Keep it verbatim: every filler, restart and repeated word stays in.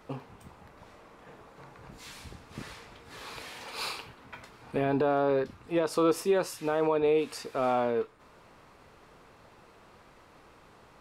And uh, yeah, so the C S nine one eight uh,